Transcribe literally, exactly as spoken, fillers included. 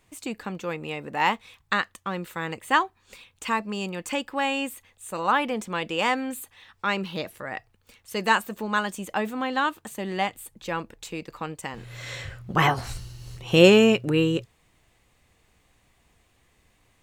do come join me over there at I'm Fran Excel. Tag me in your takeaways, slide into my D Ms. I'm here for it. So that's the formalities over, my love. So let's jump to the content. Well, here we